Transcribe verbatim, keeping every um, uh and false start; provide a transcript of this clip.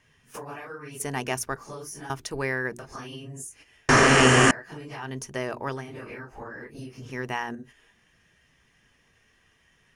for whatever reason, I guess we're close enough to where the planes are coming down into the Orlando airport. You can hear them